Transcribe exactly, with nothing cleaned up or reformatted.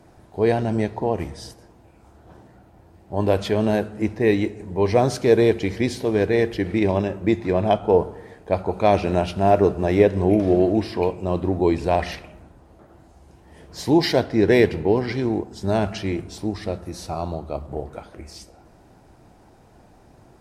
koja nam je korist? Onda će ona i te božanske reči, Hristove reči biti onako, kako kaže naš narod, na jedno uvo ušlo, na drugo izašlo. Slušati reč Božju znači slušati samoga Boga Hrista.